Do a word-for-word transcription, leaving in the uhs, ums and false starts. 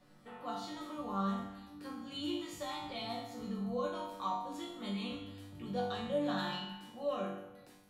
Question number one. Complete the sentence with the word of opposite meaning to the underlined word.